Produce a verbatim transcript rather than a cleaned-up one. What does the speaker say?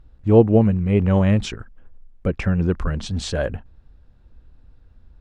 The old woman made no answer, but turned to the prince and said,